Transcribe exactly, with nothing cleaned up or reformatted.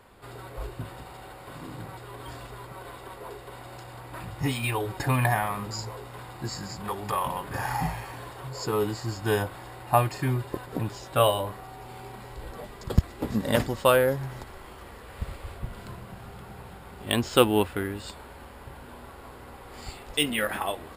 Hey, old coonhounds. This is an old dog. So this is the how to install an amplifier and subwoofers in your house.